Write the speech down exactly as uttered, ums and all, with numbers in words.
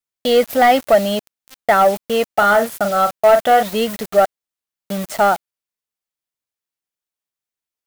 एजलाई पनि टाउके पालसँग cutter rigged गरिन्छ।